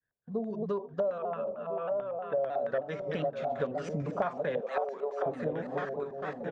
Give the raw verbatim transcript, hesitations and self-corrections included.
do, do- da, da, da vertente, digamos assim, do café, né? O café local, eu